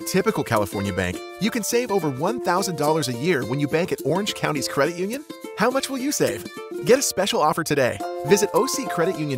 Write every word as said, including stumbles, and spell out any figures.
typical California bank, you can save over one thousand dollars a year when you bank at Orange County's Credit Union. How much will you save? Get a special offer today. Visit O C Credit Union